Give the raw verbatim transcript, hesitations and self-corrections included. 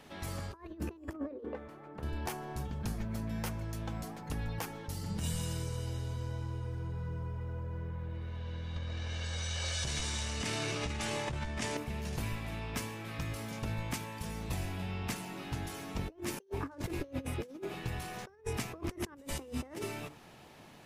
or you can Google it.